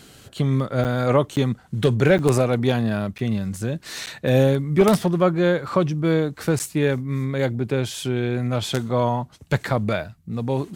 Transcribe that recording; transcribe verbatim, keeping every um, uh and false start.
takim rokiem dobrego zarabiania pieniędzy. Biorąc pod uwagę choćby kwestię jakby też naszego P K B, no bo